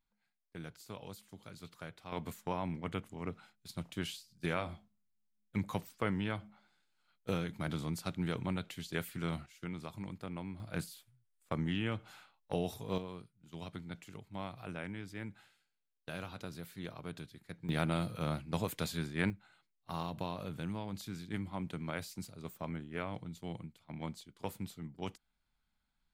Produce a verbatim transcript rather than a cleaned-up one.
der letzte Ausflug, also drei Tage bevor er ermordet wurde, ist natürlich sehr im Kopf bei mir. Äh, ich meine, sonst hatten wir immer natürlich sehr viele schöne Sachen unternommen als Familie. Auch äh, so habe ich natürlich auch mal alleine gesehen. Leider hat er sehr viel gearbeitet. Ich hätte ihn gerne äh, noch öfters gesehen. Aber äh, wenn wir uns gesehen haben, dann meistens also familiär und so und haben wir uns getroffen zum Boot.